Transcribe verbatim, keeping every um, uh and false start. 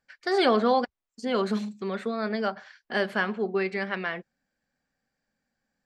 但是有时候我感其实有时候怎么说呢，那个，呃，返璞归真还蛮